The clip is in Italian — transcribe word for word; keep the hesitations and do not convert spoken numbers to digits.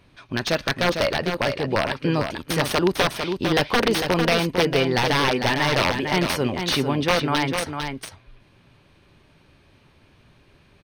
Una certa cautela di qualche buona notizia. Saluto il corrispondente della RAI da Nairobi, Enzo Nucci. Buongiorno Enzo.